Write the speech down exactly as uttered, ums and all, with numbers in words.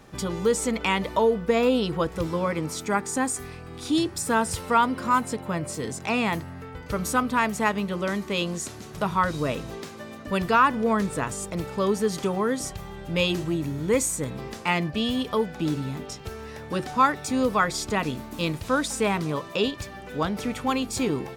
To listen and obey what the Lord instructs us keeps us from consequences and from sometimes having to learn things the hard way. When God warns us and closes doors, may we listen and be obedient. With part two of our study in First Samuel eight, one through twenty-two,